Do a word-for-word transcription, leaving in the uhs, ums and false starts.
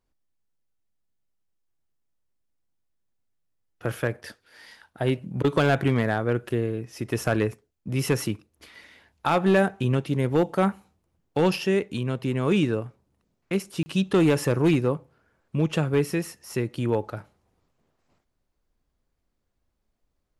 Perfecto. Ahí voy con la primera, a ver que, si te sale. Dice así, habla y no tiene boca, oye y no tiene oído. Es chiquito y hace ruido, muchas veces se equivoca.